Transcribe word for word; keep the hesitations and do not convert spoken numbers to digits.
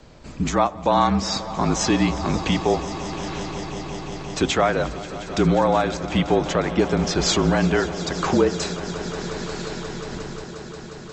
drop bombs on the city, on the people, to try to demoralize the people, try to get them to surrender, to quit.